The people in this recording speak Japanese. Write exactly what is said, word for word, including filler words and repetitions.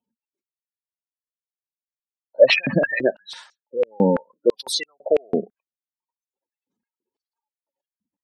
でも、年の功、